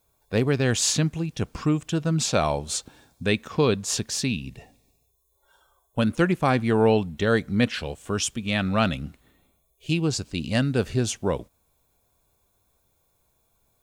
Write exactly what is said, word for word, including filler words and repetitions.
They were there simply to prove to themselves they could succeed. When thirty-five-year-old Derek Mitchell first began running, he was at the end of his rope.